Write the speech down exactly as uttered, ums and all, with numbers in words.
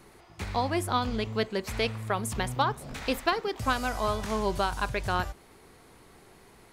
Always On Liquid Lipstick from Smashbox. It's back with Primer Oil Jojoba Apricot.